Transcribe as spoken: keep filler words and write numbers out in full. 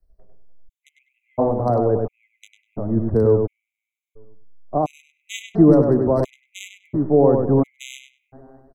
on Highway on YouTube. Uh, thank you everybody for doing